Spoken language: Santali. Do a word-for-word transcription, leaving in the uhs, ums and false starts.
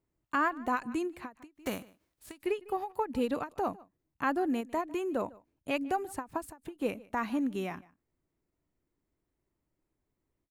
ᱟᱨ ᱫᱟᱜ ᱫᱤᱱ ᱠᱷᱟᱹᱛᱤᱨ ᱛᱮ ᱥᱤᱠᱲᱤᱡ ᱠᱚᱦᱚᱸ ᱠᱚ ᱰᱷᱮᱨᱚᱜᱼᱟ ᱛᱚ, ᱟᱫᱚ ᱱᱮᱛᱟᱨ ᱫᱤᱱ ᱫᱚ ᱮᱠᱫᱚᱢ ᱥᱟᱯᱷᱟ ᱥᱟᱯᱷᱤ ᱜᱮ ᱛᱟᱦᱮᱱ ᱜᱮᱭᱟ᱾